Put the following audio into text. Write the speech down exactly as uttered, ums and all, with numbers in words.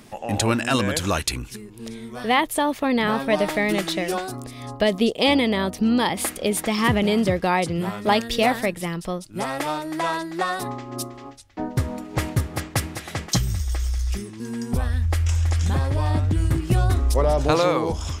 into an element of lighting. That's all for now for the furniture. But the in and out must is to have an indoor garden, like Pierre, for example. Hello.